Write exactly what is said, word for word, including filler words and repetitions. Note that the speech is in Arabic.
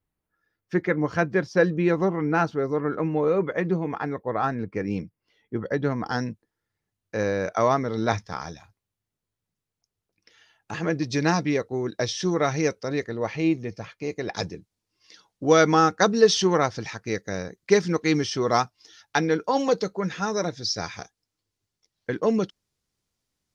فكر مخدر سلبي يضر الناس ويضر الأمة ويبعدهم عن القرآن الكريم، يبعدهم عن أوامر الله تعالى. أحمد الجنابي يقول الشورى هي الطريق الوحيد لتحقيق العدل، وما قبل الشورى في الحقيقة كيف نقيم الشورى؟ أن الأمة تكون حاضرة في الساحة، الأمة